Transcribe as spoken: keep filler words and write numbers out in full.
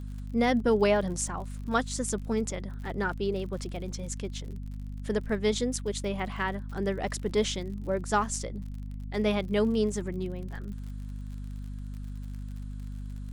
Ned bewailed himself, much disappointed at not being able to get into his kitchen, for the provisions which they had had on their expedition were exhausted, and they had no means of renewing them.